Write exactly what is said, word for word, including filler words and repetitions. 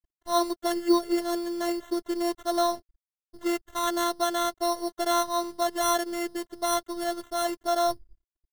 हम कहियो एहन नहीं सोचने छलहुँ जे खाना बना कऽ ओकरा हम बाजार में बेचबाक व्यवसाय करब।